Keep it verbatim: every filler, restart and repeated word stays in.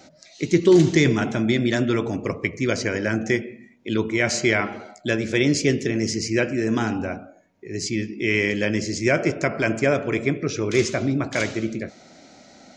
Este es todo un tema también mirándolo con perspectiva hacia adelante en lo que hace a la diferencia entre necesidad y demanda. Es decir, eh, la necesidad está planteada, por ejemplo, sobre estas mismas características.